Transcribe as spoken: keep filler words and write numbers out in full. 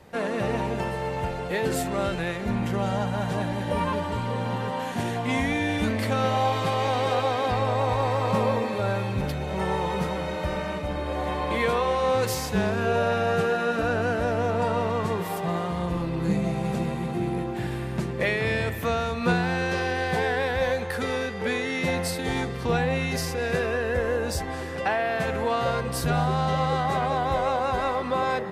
Is running dry. You come and pour yourself on me. If a man could be two places at one time,